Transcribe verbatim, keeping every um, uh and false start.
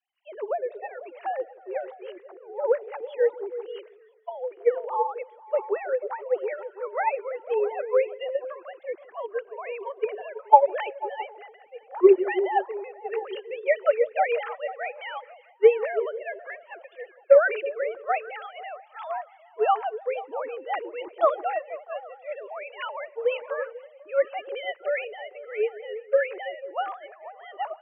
In the weather center because we are seeing snow temperatures exceed all year long. But we're finally here. Right, we're seeing temperatures from winter to cold this morning. We'll see another cold night tonight. We're trying to have the year, so you're starting out with right now. These are looking at our current temperatures, thirty degrees right now in Ocala. We all have freeze warnings and wind chill advisories posted through the morning hours. Leafers, you are checking in at thirty-nine degrees and thirty-nine as well in Orlando.